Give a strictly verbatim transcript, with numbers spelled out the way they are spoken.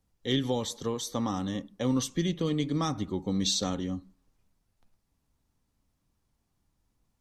E il vostro, stamane, è uno spirito enigmatico, commissario.